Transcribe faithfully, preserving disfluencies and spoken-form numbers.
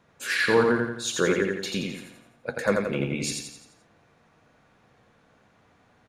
Shorter, straighter teeth accompany these